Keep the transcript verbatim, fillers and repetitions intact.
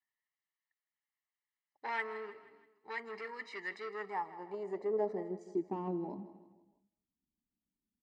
哇，你哇，你给我举的这个两个例子真的很启发我。